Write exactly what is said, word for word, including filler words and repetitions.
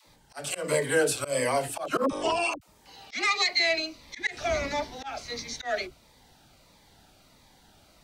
I can't make it in today. I fuck your mom. You know what, Danny? You've been calling an awful lot since you started.